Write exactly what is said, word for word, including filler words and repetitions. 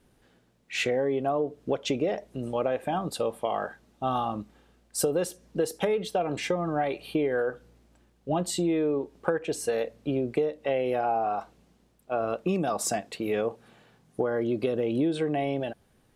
share, you know, what you get and what I found so far. Um, so this, this page that I'm showing right here, once you purchase it, you get a uh, uh, email sent to you where you get a username and